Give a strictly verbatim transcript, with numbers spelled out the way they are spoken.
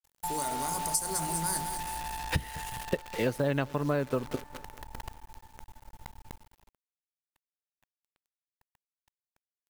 jugar, vas a pasarla muy mal. Esa es una forma de tortura.